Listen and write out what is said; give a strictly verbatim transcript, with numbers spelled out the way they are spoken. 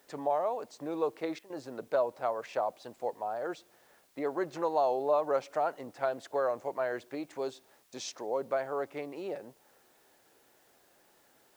Tomorrow, its new location is in the Bell Tower Shops in Fort Myers. The original La Ola restaurant in Times Square on Fort Myers Beach was destroyed by Hurricane Ian.